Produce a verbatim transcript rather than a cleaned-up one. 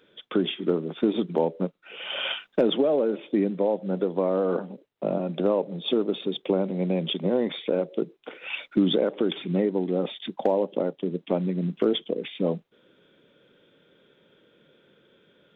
appreciative of his involvement, as well as the involvement of our uh, development services, planning and engineering staff, that, whose efforts enabled us to qualify for the funding in the first place. So